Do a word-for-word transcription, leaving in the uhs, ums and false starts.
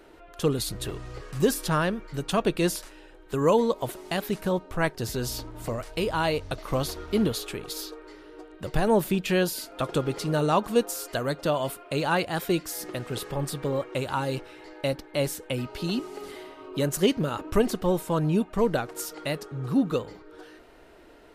to listen to. This time, the topic is the role of ethical practices for A I across industries. The panel features Doctor Bettina Laugwitz, Director of A I Ethics and Responsible A I at S A P, Jens Redmer, Principal for New Products at Google,